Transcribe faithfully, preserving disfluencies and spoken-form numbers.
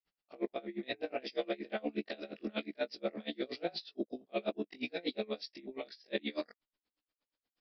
El paviment de rajola hidràulica de tonalitats vermelloses ocupa la botiga i el vestíbul exterior.